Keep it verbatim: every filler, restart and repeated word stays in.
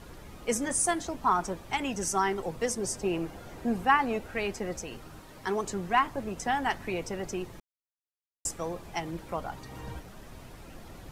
is an essential part of any design or business team who value creativity and want to rapidly turn that creativity into a successful end product.